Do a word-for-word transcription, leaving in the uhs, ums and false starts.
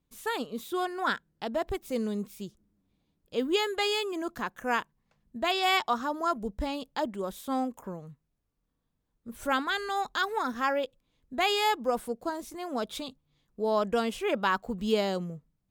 San nsuo no a ɛbɛpete no nti, ewiem bɛyɛ nwunu kakra bɛyɛ ɔha mu abupɛn aduɔson nkron. Mframa no ahoɔhare bɛyɛ borɔfo kɔnsini nwɔtwe wɔ dɔnhwere baako biara mu.